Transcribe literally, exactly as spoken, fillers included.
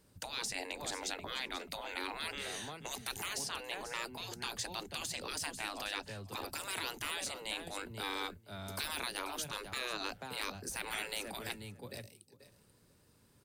tuo siihen niinku semmoisen aidon tunnelman. Mutta tässä on niinku nämä kohtaukset on tosi aseteltu ja kamera on täysin niinku kamerajalustan päällä ja semmoinen niinku